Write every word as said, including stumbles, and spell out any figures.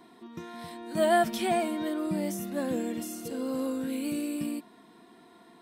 Love came and whispered a story.